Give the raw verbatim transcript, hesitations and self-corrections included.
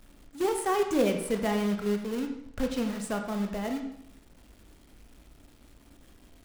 "Yes, I did," said Diana gloomily, perching herself on the bed.